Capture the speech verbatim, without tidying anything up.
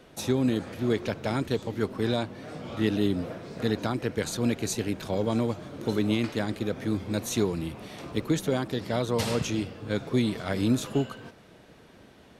L'azione più eclatante è proprio quella delle, delle tante persone che si ritrovano, provenienti anche da più nazioni. E questo è anche il caso oggi eh, qui a Innsbruck.